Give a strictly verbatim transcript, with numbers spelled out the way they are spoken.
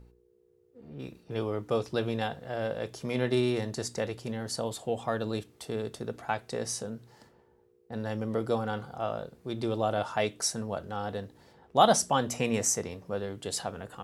you know, we're both living at a, a community and just dedicating ourselves wholeheartedly to, to the practice. And and I remember going on, uh, we do a lot of hikes and whatnot, and a lot of spontaneous sitting, whether just having a